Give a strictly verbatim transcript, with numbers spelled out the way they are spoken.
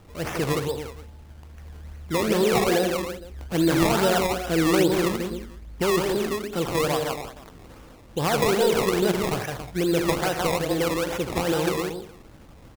السفر، لأنه يعلم أن هذا الموسم موسم الخيرات، وهذا الموسم نفحة من نفحات ربنا سبحانه